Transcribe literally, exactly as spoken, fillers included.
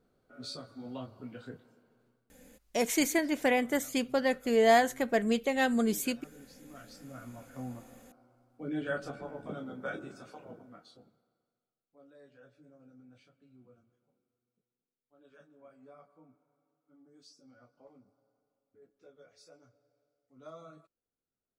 Existen diferentes tipos de actividades que permiten al municipio